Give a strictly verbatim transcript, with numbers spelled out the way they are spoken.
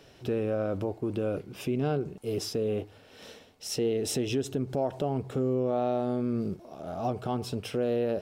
de beaucoup de finales et c'est c'est c'est juste important que euh, on concentre